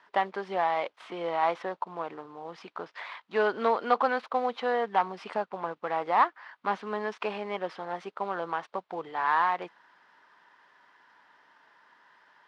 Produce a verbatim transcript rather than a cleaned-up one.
tanto se da, se da eso de como de los músicos. Yo no, no conozco mucho de la música como de por allá, más o menos qué géneros son así como los más populares.